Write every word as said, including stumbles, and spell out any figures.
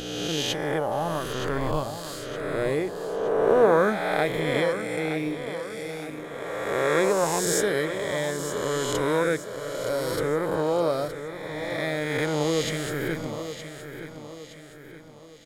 shit on right? Or I can get a regular Honda Civic and or a Toyota, uh, Toyota Corolla and get an oil change for fifty.